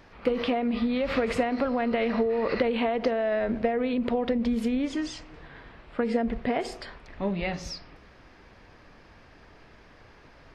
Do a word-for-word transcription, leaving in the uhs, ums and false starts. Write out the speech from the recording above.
They came here, for example, when they, ho they had uh, very important diseases, for example, pest. Oh, yes.